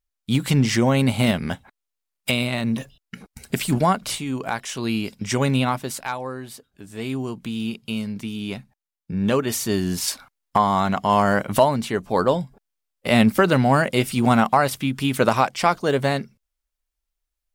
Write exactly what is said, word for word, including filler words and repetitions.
you can join him. And if you want to actually join the office hours, they will be in the notices on our volunteer portal. And furthermore, if you want to R S V P for the hot chocolate event,